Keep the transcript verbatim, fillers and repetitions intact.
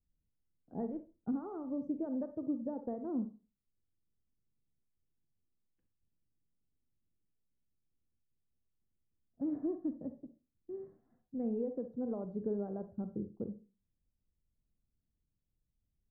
अरे हाँ, वो उसी के अंदर तो घुस जाता है ना। नहीं, ये सच में लॉजिकल वाला था बिल्कुल।